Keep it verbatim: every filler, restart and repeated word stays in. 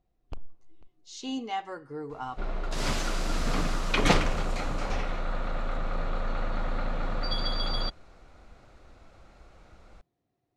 She never grew up.